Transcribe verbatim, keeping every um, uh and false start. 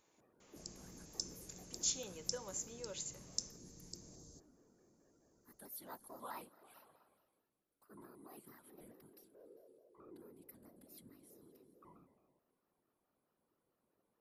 Печенье, дома смеешься.